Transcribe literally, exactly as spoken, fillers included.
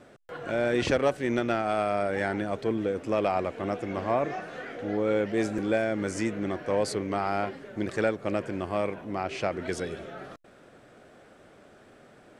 يشرفني ان انا يعني اطل اطلاله على قناه النهار، وباذن الله مزيد من التواصل مع من خلال قناه النهار مع الشعب الجزائري.